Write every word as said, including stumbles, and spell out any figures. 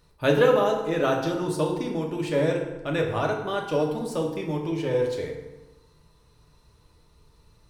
હૈદરાબાદ એ રાજ્યનું સૌથી મોટું શહેર અને ભારતમાં ચોથું સૌથી મોટું શહેર છે.